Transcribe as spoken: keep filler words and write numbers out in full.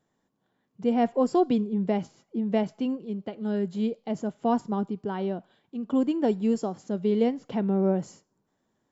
they have also been invest investing in technology as a force multiplier including the use of surveillance cameras